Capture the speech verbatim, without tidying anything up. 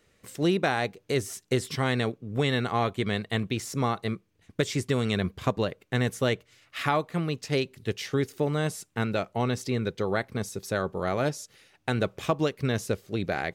Fleabag is is trying to win an argument and be smart, in, but she's doing it in public. And it's like, how can we take the truthfulness and the honesty and the directness of Sarah Bareilles and the publicness of Fleabag